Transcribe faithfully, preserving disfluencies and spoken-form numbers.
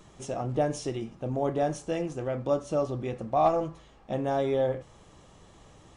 on density. The more dense things, the red blood cells will be at the bottom, and now your